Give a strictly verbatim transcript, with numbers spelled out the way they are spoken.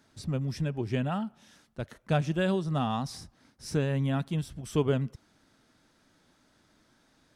jsme muž nebo žena, tak každého z nás se nějakým způsobem